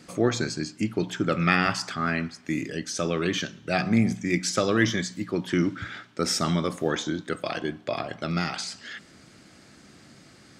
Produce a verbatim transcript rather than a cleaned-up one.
forces is equal to the mass times the acceleration. That means the acceleration is equal to the sum of the forces divided by the mass.